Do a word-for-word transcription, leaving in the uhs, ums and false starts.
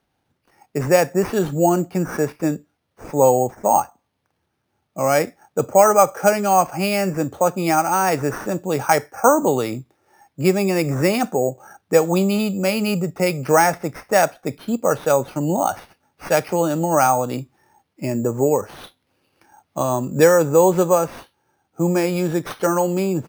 is that this is one consistent flow of thought. All right? The part about cutting off hands and plucking out eyes is simply hyperbole, giving an example that we need, may need to take drastic steps to keep ourselves from lust, sexual immorality, and divorce. Um, there are those of us who may use external means